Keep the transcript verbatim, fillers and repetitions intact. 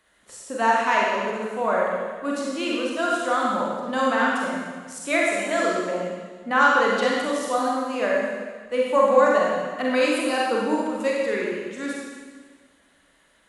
to that height over the ford, which indeed was no stronghold, no mountain, scarce a hill even, not but a gentle swelling of the earth, they forbore them, and raising up the whoop of victory, drew